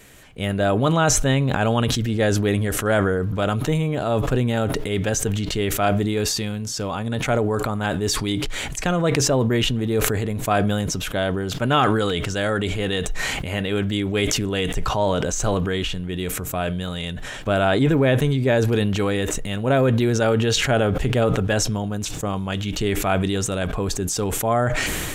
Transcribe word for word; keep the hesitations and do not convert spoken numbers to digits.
And uh, one last thing, I don't want to keep you guys waiting here forever, but I'm thinking of putting out a best of G T A five video soon, so I'm going to try to work on that this week. It's kind of like a celebration video for hitting five million subscribers, but not really, because I already hit it, and it would be way too late to call it a celebration video for five million. But uh, either way, I think you guys would enjoy it, and what I would do is I would just try to pick out the best moments from my G T A five videos that I posted so far,